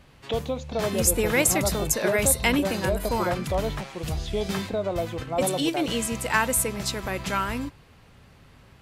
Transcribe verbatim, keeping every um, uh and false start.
Use the eraser tool to erase anything on the form. It's even easy to add a signature by drawing